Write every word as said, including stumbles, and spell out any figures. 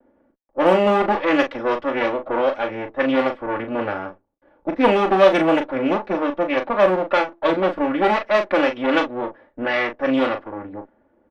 oro mundu ena kihoto gia gukorwo agitanio na bururi muna gutie mundu wagirwo ni kwimwo kihoto gia kugaruruka oime bururi uria etanagio naguo na etanio na bururi